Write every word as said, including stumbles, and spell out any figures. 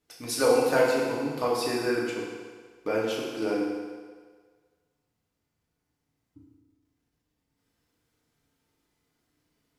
Mesela onu tercih yapmamı tavsiye ederim çok. Bence çok güzel.